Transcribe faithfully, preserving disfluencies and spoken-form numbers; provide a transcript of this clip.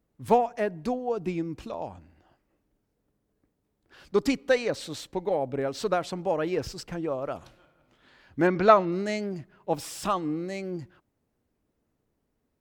Vad är då din plan? Då tittar Jesus på Gabriel så där som bara Jesus kan göra. Med en blandning av sanning